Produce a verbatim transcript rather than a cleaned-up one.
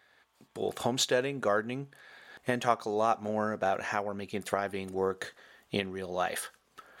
both homesteading, gardening, and talk a lot more about how we're making thriving work in real life.